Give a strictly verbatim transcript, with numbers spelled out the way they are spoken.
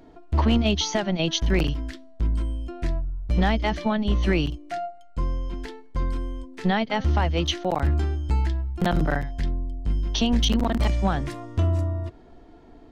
Queen h seven h three. Knight f one e three. Knight f five h four. Number. King g one f one.